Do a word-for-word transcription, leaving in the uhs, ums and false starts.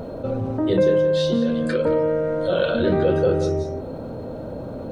验证成系的一个呃人格特质。